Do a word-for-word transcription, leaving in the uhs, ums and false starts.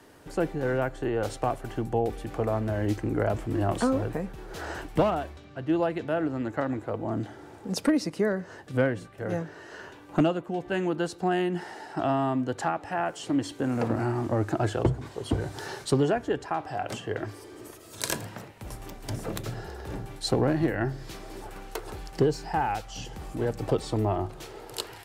Looks like there's actually a spot for two bolts you put on there you can grab from the outside. Oh, okay. But I do like it better than the Carbon Cub one. It's pretty secure. Very secure. Yeah. Another cool thing with this plane, um, the top hatch, let me spin it around, or actually I'll come closer here. So there's actually a top hatch here. So right here, this hatch, we have to put some uh,